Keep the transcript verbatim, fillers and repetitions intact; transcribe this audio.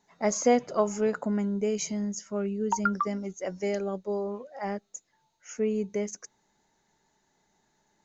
A set of recommendations for using them is available at free desktop.